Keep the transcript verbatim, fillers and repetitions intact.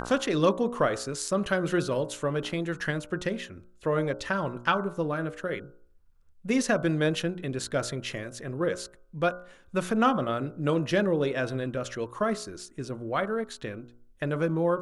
Such a local crisis sometimes results from a change of transportation, throwing a town out of the line of trade. These have been mentioned in discussing chance and risk, but the phenomenon, known generally as an industrial crisis, is of wider extent and of a more